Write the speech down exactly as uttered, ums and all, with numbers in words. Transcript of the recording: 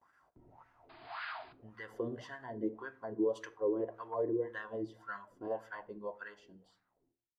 The function and equipment was to provide avoidable damage from firefighting operations.